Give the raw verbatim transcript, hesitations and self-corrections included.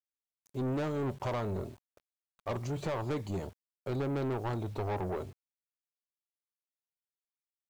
Inna i imeqqranen: Rǧut-aɣ dagi, alamma nuɣal-d ɣur-wen.